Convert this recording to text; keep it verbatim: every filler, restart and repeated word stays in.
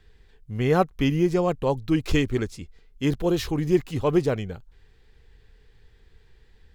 মেয়াদ পেরিয়ে যাওয়া টক দই খেয়ে ফেলেছি, এরপরে শরীরের কি হবে জানি না।